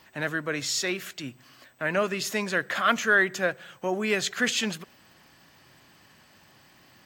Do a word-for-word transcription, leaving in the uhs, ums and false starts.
and everybody's safety. Now, I know these things are contrary to what we as Christians